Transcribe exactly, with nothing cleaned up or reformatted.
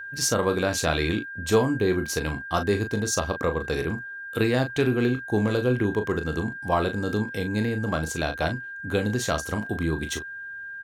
Cambridge സർവകലാശാലയിൽ John ഡേവിഡ്സണും അദ്ദേഹത്തിന്റെ സഹപ്രവർത്തകരും റിയാക്ടറുകളിൽ കുമിളകൾ രൂപപ്പെടുന്നതും വളരുന്നതും എങ്ങനെയെന്ന് മനസ്സിലാക്കാൻ ഗണിതശാസ്ത്രം ഉപയോഗിച്ചു.